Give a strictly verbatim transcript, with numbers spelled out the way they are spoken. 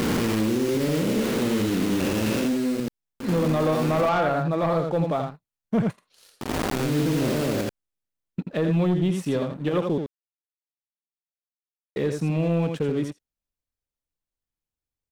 No, no, lo, no lo hagas, no lo hagas, compa. Es muy vicio. Yo lo jugué. Es mucho el vicio.